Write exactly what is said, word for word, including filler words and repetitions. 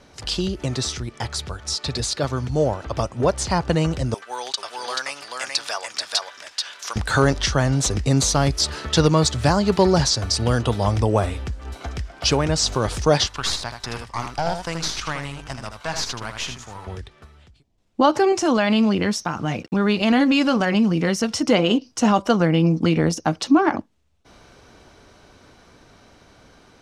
key industry experts to discover more about what's happening in the world of learning, learning and, development. and development, from current trends and insights to the most valuable lessons learned along the way. Join us for a fresh perspective on all things training and the best direction forward. Welcome to Learning Leader Spotlight, where we interview the learning leaders of today to help the learning leaders of tomorrow.